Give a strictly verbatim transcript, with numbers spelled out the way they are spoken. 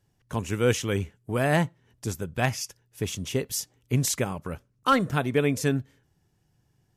Controversially, where does the best fish and chips in Scarborough? I'm Paddy Billington.